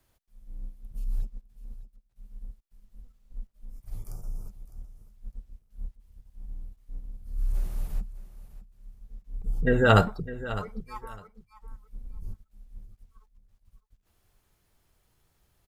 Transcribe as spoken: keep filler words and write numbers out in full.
Esatto, esatto, esatto.